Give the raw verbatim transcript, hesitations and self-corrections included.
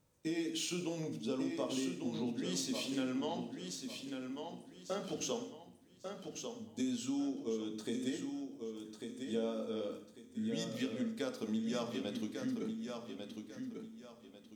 Et ce dont nous allons Et parler aujourd'hui, c'est finalement, c'est finalement un pour cent des eaux euh, traitées. Euh, traitées. Il y a euh, huit virgule quatre milliards de mètres cubes